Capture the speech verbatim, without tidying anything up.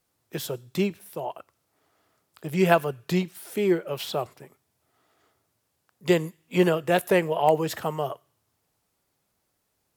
It's a deep thought. If you have a deep fear of something, then, you know, that thing will always come up.